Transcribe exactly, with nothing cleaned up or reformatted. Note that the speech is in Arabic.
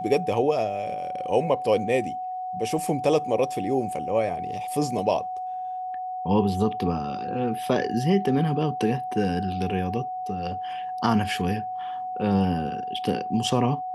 بجد هو هم بتوع النادي، بشوفهم ثلاث مرات في اليوم، فاللي هو يعني حفظنا بعض. هو بالظبط بقى. آه، فزهقت منها بقى واتجهت آه، للرياضات آه، أعنف شوية. آه، اشت- مصارعة.